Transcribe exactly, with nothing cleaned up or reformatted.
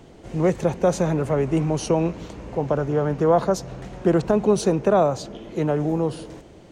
Nuestras tasas de analfabetismo son comparativamente bajas, pero están concentradas en algunos